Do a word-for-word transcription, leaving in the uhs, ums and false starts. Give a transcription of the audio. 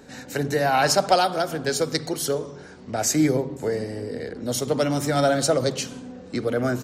Frente a esas palabras, frente a esos discursos vacíos, pues nosotros ponemos encima de la mesa los hechos y ponemos